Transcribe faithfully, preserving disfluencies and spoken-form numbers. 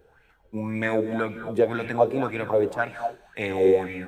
un Neoblog, ya que lo tengo aquí, lo quiero aprovechar. Eh,